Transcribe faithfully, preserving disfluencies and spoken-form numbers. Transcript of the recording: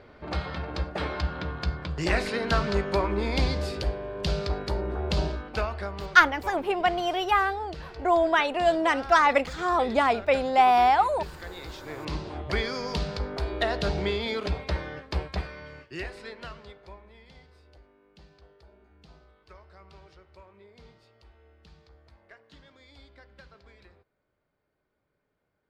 Если нам не помнить, то кому อ่านหนังสือพิมพ์วันนี้หรือยังรู้ไหมเรื่องนั้นกลายเป็นข่าวใหญ่ไปแล้ว